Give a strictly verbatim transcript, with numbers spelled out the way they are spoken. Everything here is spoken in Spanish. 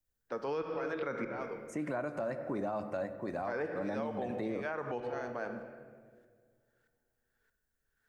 Está todo el panel retirado. Sí, claro, está descuidado, está descuidado. Está descuidado, no con qué garbo, ¿sabes?